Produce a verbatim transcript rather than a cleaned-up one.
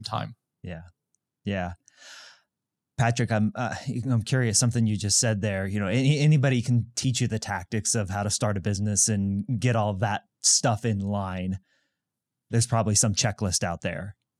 time. Yeah. Yeah. Patrick, I'm uh, I'm curious, something you just said there, you know, any, anybody can teach you the tactics of how to start a business and get all that stuff in line. There's probably some checklist out there.